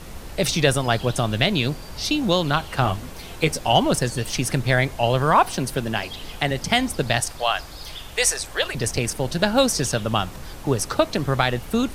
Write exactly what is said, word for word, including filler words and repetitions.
If she doesn't like what's on the menu, she will not come. It's almost as if she's comparing all of her options for the night and attends the best one. This is really distasteful to the hostess of the month, who has cooked and provided food